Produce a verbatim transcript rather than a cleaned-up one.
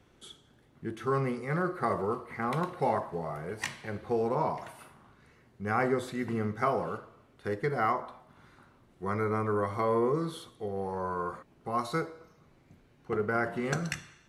You turn the inner cover counterclockwise and pull it off. Now you'll see the impeller. Take it out, run it under a hose or faucet, put it back in,